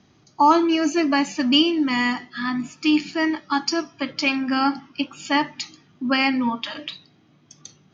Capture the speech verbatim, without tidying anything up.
All music by Sabine Meyer and Stefan Unterpertinger except where noted.